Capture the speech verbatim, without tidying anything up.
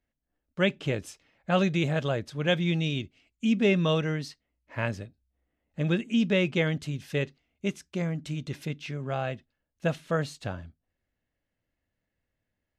Brake kits, L E D headlights, whatever you need, eBay Motors has it. And with eBay Guaranteed Fit, it's guaranteed to fit your ride the first time.